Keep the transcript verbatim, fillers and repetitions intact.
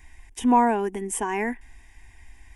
Tomorrow, then, sire.